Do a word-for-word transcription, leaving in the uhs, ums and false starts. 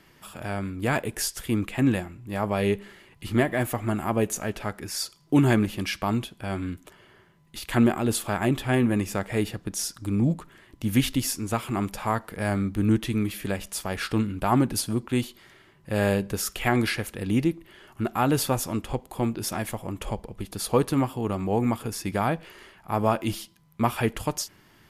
ähm, ja, extrem kennenlernen. Ja, weil ich merke einfach, mein Arbeitsalltag ist unheimlich entspannt. Ähm, ich kann mir alles frei einteilen, wenn ich sage, hey, ich habe jetzt genug. Die wichtigsten Sachen am Tag ähm, benötigen mich vielleicht zwei Stunden. Damit ist wirklich äh, das Kerngeschäft erledigt. Und alles, was on top kommt, ist einfach on top. Ob ich das heute mache oder morgen mache, ist egal. Aber ich mache halt trotzdem